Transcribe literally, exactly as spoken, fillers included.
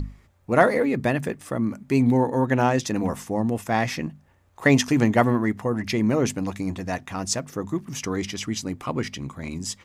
Would our area benefit from being more organized in a more formal fashion? Crain's Cleveland government reporter Jay Miller has been looking into that concept for a group of stories just recently published in Crain's.